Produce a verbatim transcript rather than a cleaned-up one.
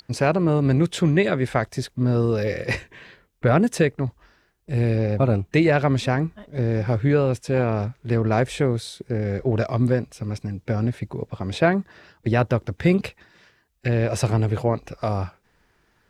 koncerter med, men nu turnerer vi faktisk med øh, børnetekno. Øh, Hvordan? D R Ramasjang øh, har hyret os til at lave liveshows. Øh, Oda Omvendt, som er sådan en børnefigur på Ramasjang, og jeg er doktor Pink, øh, og så render vi rundt og